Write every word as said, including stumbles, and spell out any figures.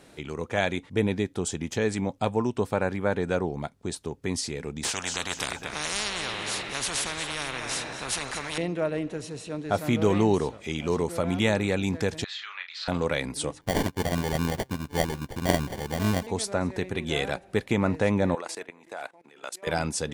I loro cari, Benedetto sedicesimo ha voluto far arrivare da Roma questo pensiero di solidarietà. Affido loro e i loro familiari all'intercessione di San Lorenzo, costante preghiera perché mantengano la serenità nella speranza di